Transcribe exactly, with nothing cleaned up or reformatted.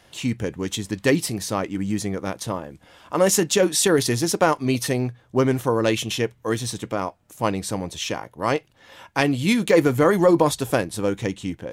Cupid, which is the dating site you were using at that time. And I said, Joe, seriously, is this about meeting women for a relationship, or is this about finding someone to shag, right? And you gave a very robust defense of OkCupid.